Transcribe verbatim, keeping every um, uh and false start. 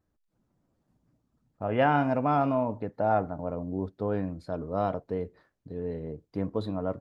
Fabián, hermano, ¿qué tal? Ahora un gusto en saludarte. De tiempo sin hablar